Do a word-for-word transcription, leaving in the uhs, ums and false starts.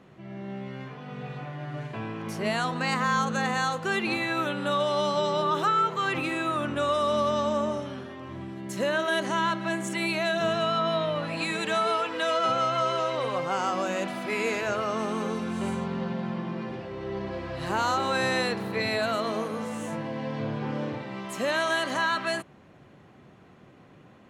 Tell me how the hell could you know? How could you know? Till it happens to you, you don't know how it feels. How it feels. Till it happens.